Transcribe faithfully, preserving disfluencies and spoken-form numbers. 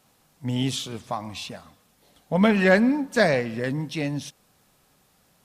迷失方向。我们人在人间